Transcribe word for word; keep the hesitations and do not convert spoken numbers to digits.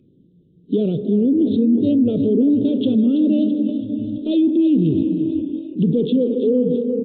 Iar acum suntem la porunca cea mare a iubirii. După ce Ov